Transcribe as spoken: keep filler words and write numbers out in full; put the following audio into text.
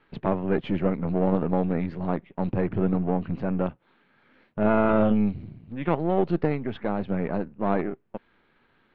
Pavlovich is ranked number one at the moment. He's like on paper the number one contender. Um, you got loads of dangerous guys, mate. I, like